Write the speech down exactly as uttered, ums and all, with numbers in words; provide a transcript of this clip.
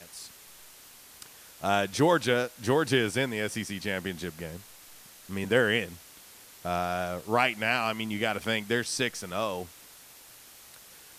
Uh, Georgia, Georgia is in the S E C championship game. I mean, they're in. Uh, right now, I mean, you got to think they're six and oh.